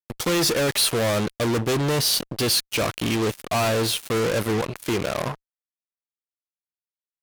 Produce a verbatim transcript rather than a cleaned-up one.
plays Eric Swan, a libidinous disc jockey with eyes for everyone female.